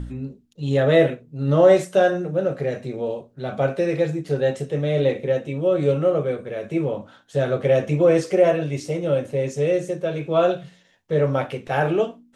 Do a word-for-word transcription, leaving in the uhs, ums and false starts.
Y a ver, no es tan, bueno, creativo. La parte de que has dicho de H T M L creativo, yo no lo veo creativo. O sea, lo creativo es crear el diseño en C S S tal y cual, pero maquetarlo.